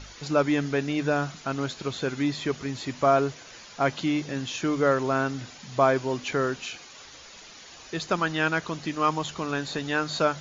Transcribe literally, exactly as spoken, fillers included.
la bienvenida a nuestro servicio principal aquí en Sugar Land Bible Church. Esta mañana continuamos con la enseñanza